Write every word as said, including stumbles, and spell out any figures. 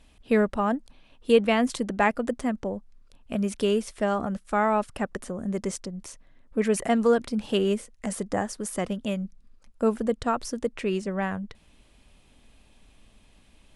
Hereupon he advanced to the back of the temple, and his gaze fell on the far-off capital in the distance, which was enveloped in haze as the dusk was setting in over the tops of the trees around.